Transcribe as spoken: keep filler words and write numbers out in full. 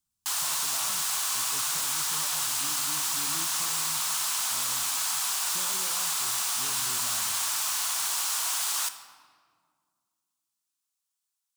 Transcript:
talk about this transition now to you, you, your new training, and shortly thereafter, you'll be reminded.